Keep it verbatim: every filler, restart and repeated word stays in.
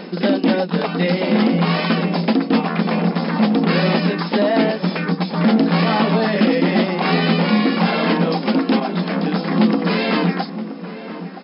Another day, no success is my way. I don't know what more to do.